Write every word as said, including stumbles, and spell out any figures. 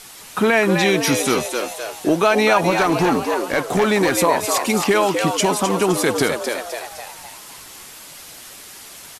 클렌즈 주스, 오가니아 화장품 에콜린에서 스킨케어 기초 삼 종 세트,